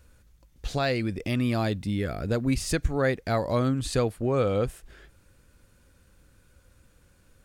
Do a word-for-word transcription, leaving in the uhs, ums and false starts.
play with any idea that we separate our own self-worth